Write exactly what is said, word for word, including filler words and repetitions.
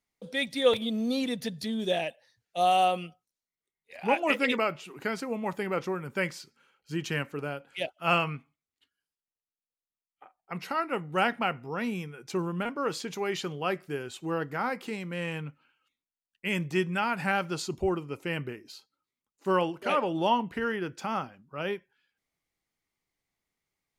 big deal. You needed to do that. Um, one more I, thing it, about, can I say one more thing about Jordan? And thanks, Z-Champ, for that. Yeah. Um, I'm trying to rack my brain to remember a situation like this where a guy came in and did not have the support of the fan base for a kind right. of a long period of time, right?